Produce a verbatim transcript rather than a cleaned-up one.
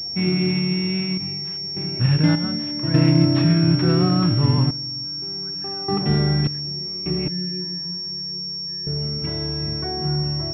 Let us pray to the Lord. Lord, have mercy.